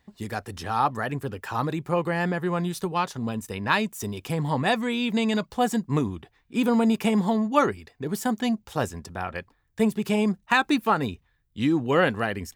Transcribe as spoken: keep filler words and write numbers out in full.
You got the job writing for the comedy program everyone used to watch on Wednesday nights, and you came home every evening in a pleasant mood. Even when you came home worried, there was something pleasant about it. Things became happy funny. You weren't writing